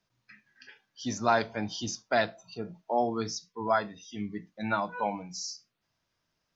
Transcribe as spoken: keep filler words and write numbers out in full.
His life and his pet had always provided him with enough torments.